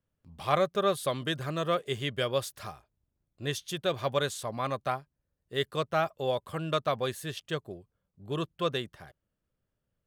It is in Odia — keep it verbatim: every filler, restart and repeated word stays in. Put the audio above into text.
ଭାରତର ସମ୍ବିଧାନର ଏହି ବ୍ୟବସ୍ଥା ନିଶ୍ଚିତ ଭାବରେ ସମାନତା, ଏକତା ଓ ଅଖଣ୍ଡତା ବୈଶିଷ୍ଟ୍ୟକୁ ଗୁରୁତ୍ୱ ଦେଇଥାଏ ।